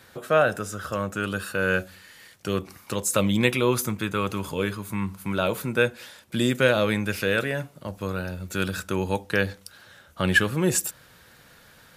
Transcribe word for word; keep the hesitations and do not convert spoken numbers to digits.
gefällt. Also ich habe natürlich äh, da trotzdem reingelassen und bin da durch euch auf dem, auf dem Laufenden geblieben, auch in den Ferien. Aber äh, natürlich hier hocken habe ich schon vermisst.